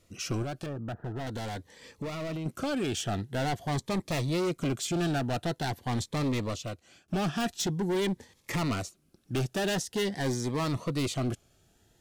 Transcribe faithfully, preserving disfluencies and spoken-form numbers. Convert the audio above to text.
شهرت بسزا دارد و اولین کارشان در افغانستان تهیه کلکسیون نباتات افغانستان می باشد. ما هر چی بگوییم کم است. بهتر است که از زبان خودشان